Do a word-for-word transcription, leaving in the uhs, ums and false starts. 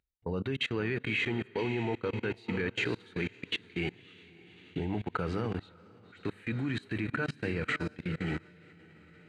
Молодой человек еще не вполне мог отдать себе отчет в своих впечатлениях, но ему показалось, что в фигуре старика, стоявшего перед ним,